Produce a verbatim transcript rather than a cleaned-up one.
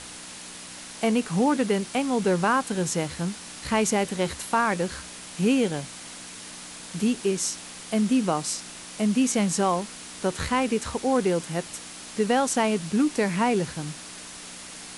En ik hoorde den engel der wateren zeggen, gij zijt rechtvaardig, Heere. Die is, en die was, en die zijn zal, dat gij dit geoordeeld hebt, terwijl zij het bloed der heiligen